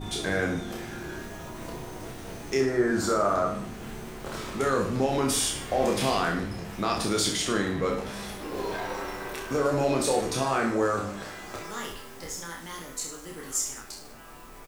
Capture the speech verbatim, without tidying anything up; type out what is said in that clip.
And it is, uh, there are moments all the time, not to this extreme, but there are moments all the time where